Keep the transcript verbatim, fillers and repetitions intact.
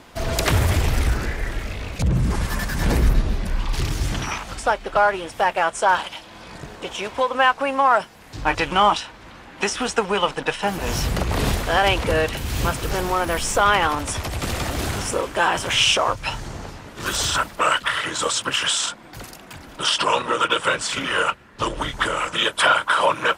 Looks like the Guardian's back outside. Did you pull them out, Queen Mora? I did not. This was the will of the Defenders. That ain't good. Must have been one of their scions. Those little guys are sharp. This setback is auspicious. The stronger the defense here, the weaker the attack on Neptune.